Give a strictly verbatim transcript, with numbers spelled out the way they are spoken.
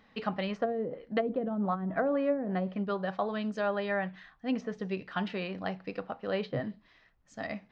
companies, so they get online earlier and they can build their followings earlier, and I think it's just a bigger country, like bigger population. So